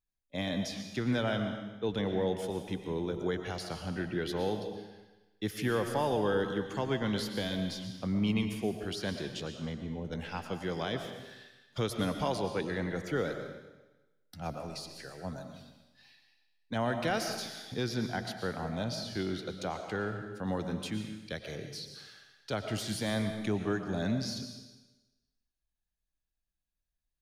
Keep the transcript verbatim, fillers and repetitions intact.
And given that I'm building a world full of people who live way past one hundred years old, if you're a follower, you're probably going to spend a meaningful percentage, like maybe more than half of your life, postmenopausal, but you're going to go through it, um, at least if you're a woman. Now, our guest is an expert on this, who's a doctor for more than two decades. Doctor Suzanne Gilbert Lenz